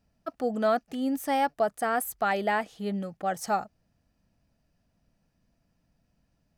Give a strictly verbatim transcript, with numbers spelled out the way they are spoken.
पुग्न तिन सय पचास पाइला हिँड्नुपर्छ।